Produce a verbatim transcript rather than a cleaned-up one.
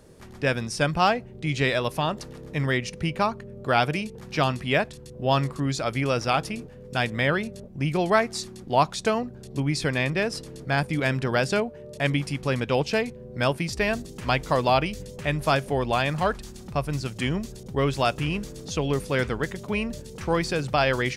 Devin Senpai, D J Elephant, Enraged Peacock, Gravity, John Piet, Juan Cruz Avila Zati, Night Mary, Legal Rights, Lockstone, Luis Hernandez, Matthew M. Derezzo, M B T Play Madolce, Melfi Stan, Mike Carlotti, N fifty-four Lionheart, Puffins of Doom, Rose Lapine, Solar Flare the Ricka Queen, Troy Says Bioration